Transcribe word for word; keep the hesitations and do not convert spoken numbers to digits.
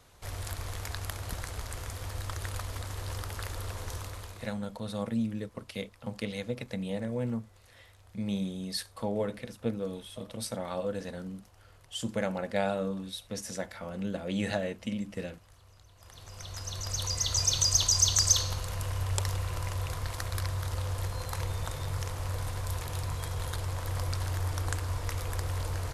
Era una cosa horrible porque aunque el jefe que tenía era bueno, mis coworkers, pues los otros trabajadores eran súper amargados, pues te sacaban la vida de ti literal.